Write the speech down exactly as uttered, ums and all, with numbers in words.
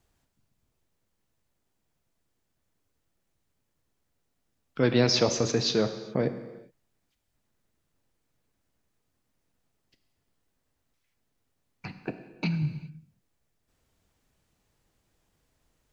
Oui, bien sûr, ça c'est sûr. Oui.